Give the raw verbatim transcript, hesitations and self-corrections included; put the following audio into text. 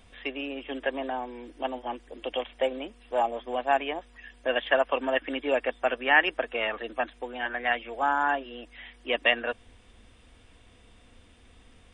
decidir juntament amb, bueno, amb tots els tècnics de les dues àrees de deixar de forma definitiva aquest parc viari perquè els infants puguin anar allà a jugar i, i aprendre